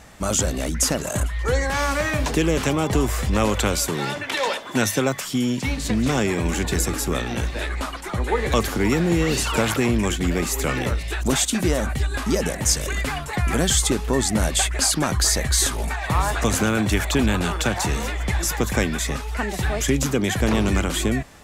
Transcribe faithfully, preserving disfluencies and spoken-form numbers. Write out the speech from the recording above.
marzenia i cele. Tyle tematów, mało czasu. Nastolatki mają życie seksualne. Odkryjemy je z każdej możliwej strony. Właściwie jeden cel. Wreszcie poznać smak seksu. Poznałem dziewczynę na czacie. Spotkajmy się. Przyjdź do mieszkania numer osiem.